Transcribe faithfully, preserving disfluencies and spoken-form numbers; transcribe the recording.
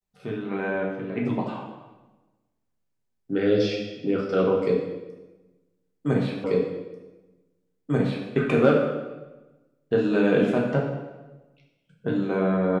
في ال- في العيد الأضحى. ماشي، دي اختيارات كده. ماشي. كده. ماشي، الكباب، ال- الفتة،